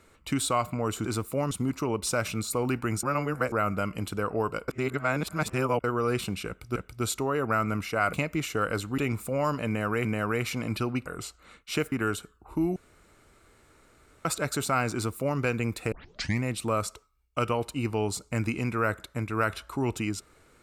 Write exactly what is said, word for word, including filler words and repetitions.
Two sophomores who is a form's mutual obsession slowly brings around them into their orbit. They vanished their relationship. The, the story around them shadow can't be sure as reading form and narrate narration until we shift readers who Lust Exercise is a form-bending tale. Teenage lust, adult evils, and the indirect and direct cruelties